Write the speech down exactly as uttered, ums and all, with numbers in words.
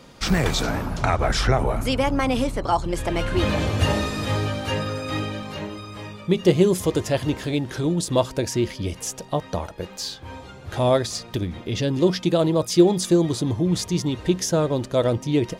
Schnell sein, aber schlauer. Sie werden meine Hilfe brauchen, Mister McQueen. Mit der Hilfe der Technikerin Cruz macht er sich jetzt an die Arbeit. Cars drei ist ein lustiger Animationsfilm aus dem Haus Disney Pixar und garantiert